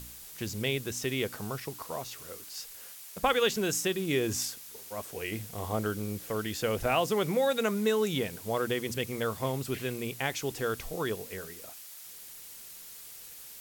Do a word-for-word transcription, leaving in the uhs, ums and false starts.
which has made the city a commercial crossroads. The population of the city is roughly one hundred thirty so thousand, with more than a million Waterdhavians making their homes within the actual territorial area.